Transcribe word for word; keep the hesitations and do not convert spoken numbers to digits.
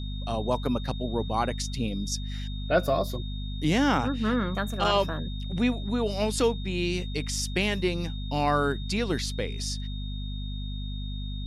uh, welcome a couple robotics teams. That's awesome. Yeah. Mm-hmm. Sounds like a lot uh, of fun. We, we will also be expanding our dealer space.